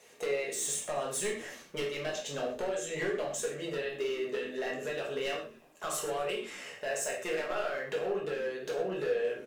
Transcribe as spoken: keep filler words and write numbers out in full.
étaient suspendus. Il y a des matchs qui n'ont pas eu lieu, donc celui de, de, de la Nouvelle-Orléans en soirée. Euh, ça a été vraiment un drôle de, drôle de,